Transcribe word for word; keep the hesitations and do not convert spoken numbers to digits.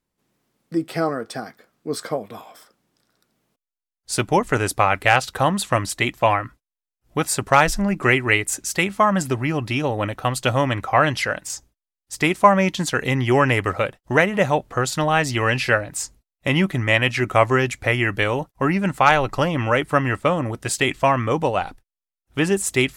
the counterattack was called off. Support for this podcast comes from State Farm. With surprisingly great rates, State Farm is the real deal when it comes to home and car insurance. State Farm agents are in your neighborhood, ready to help personalize your insurance. And you can manage your coverage, pay your bill, or even file a claim right from your phone with the State Farm mobile app. Visit state